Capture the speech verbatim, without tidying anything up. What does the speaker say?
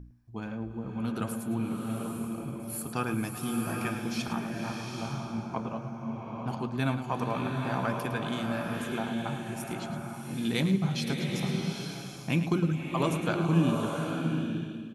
و... و... ونضرب فول آه، الفطار المتين، بعد كده نخش على على المحاضرة، ناخد لنا محاضرة ولا بتاع، وبعد كده إيه ننزل على على البلاي ستيشن. الأيام دي ما عشتكش بصراحة، يعني كل خلاص بقى كل